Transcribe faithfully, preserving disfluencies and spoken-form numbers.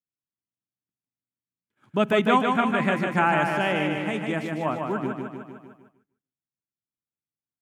But they, but don't, they don't come to Hezekiah saying, hey, guess what? We're doing it.